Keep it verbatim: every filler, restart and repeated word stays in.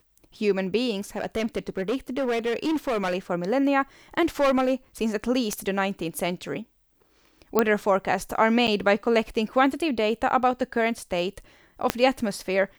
Human beings have attempted to predict the weather informally for millennia and formally since at least the nineteenth century. Weather forecasts are made by collecting quantitative data about the current state of the atmosphere